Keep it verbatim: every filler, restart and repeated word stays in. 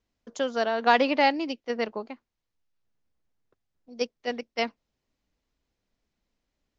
सोचो जरा, गाड़ी के टायर नहीं दिखते तेरे को क्या? दिखते दिखते।